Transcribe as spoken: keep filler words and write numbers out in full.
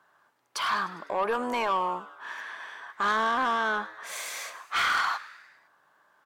참 어렵네요. 아, 하,